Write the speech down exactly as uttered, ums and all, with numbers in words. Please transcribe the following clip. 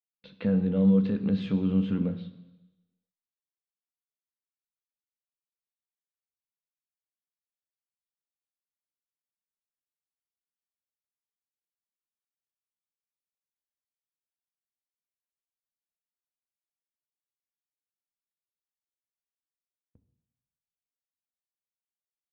kendini amorti etmesi çok uzun sürmez.